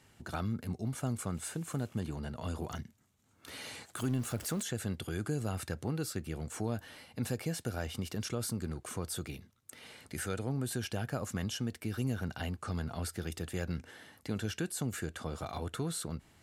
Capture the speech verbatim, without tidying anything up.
Gramm im Umfang von fünfhundert Millionen Euro an. Grünen-Fraktionschefin Dröge warf der Bundesregierung vor, im Verkehrsbereich nicht entschlossen genug vorzugehen. Die Förderung müsse stärker auf Menschen mit geringeren Einkommen ausgerichtet werden. Die Unterstützung für teure Autos und